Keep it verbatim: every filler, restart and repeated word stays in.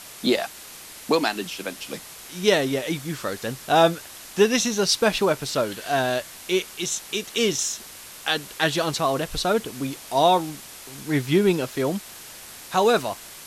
Yeah. We'll manage eventually. Yeah, yeah, you froze then. Um, this is a special episode. Uh, it is, it is, an, as your Untitled episode, we are reviewing a film. However,